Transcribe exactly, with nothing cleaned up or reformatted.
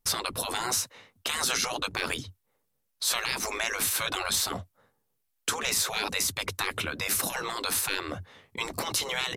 cent de province, quinze jours de Paris. Cela vous met le feu dans le sang. Tous les soirs des spectacles, des frôlements de femmes, une continuelle